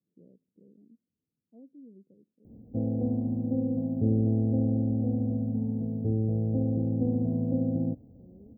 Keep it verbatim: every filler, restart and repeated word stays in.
your experience. I would be really grateful.